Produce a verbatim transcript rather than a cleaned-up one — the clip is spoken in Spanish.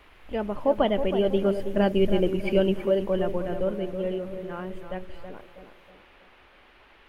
Trabajó para periódicos, radio y televisión y fue colaborador del diario "Rennes Dagblad".